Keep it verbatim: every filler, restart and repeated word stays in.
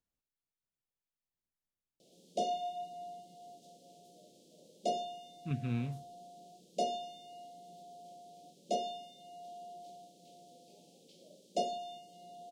อือหือ